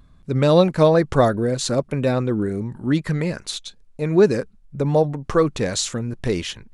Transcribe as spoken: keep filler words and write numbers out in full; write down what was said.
The melancholy progress up and down the room recommenced, and with it the mumbled protests from the patient.